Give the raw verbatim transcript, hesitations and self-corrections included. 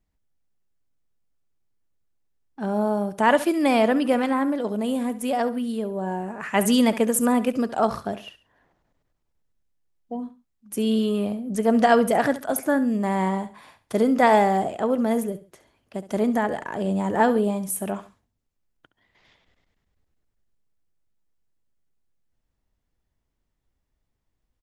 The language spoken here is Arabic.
اه، تعرفي ان رامي جمال عامل اغنية هادية قوي وحزينة كده اسمها جيت متأخر؟ دي دي جامدة قوي، دي اخدت اصلا آه، ترند آه، اول ما نزلت. كانت ترند على يعني على القوي يعني الصراحة.